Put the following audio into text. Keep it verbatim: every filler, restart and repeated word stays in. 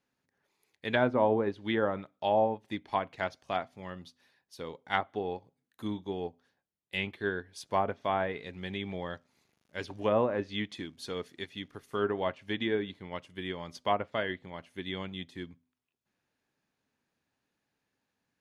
And as always, we are on all of the podcast platforms. So Apple, Google, Anchor, Spotify, and many more, as well as YouTube. So if, if you prefer to watch video, you can watch video on Spotify or you can watch video on YouTube.